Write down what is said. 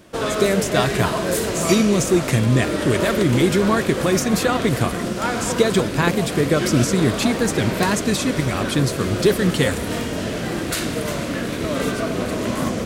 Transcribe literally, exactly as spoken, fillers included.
Stamps dot com. Seamlessly connect with every major marketplace and shopping cart. Schedule package pickups and see your cheapest and fastest shipping options from different carriers.